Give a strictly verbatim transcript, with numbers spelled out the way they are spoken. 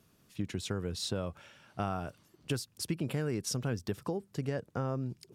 future service. So uh, just speaking candidly, it's sometimes difficult to get um,